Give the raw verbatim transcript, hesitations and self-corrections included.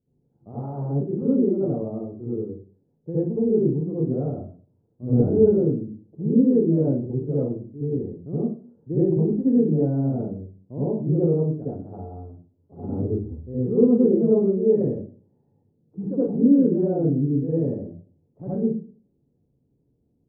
아, 그런 얘기가 나와. 그, 대통령이 무소속이라, 어, 나는 국민을 위한 정치를 하고 있지, 어? 내 정치를 위한, 어? 운영을 하고 있지 않다. 아, 그렇죠. 네, 그러면서 얘기가 나오는 게, 진짜 국민을 위한 일인데, 자기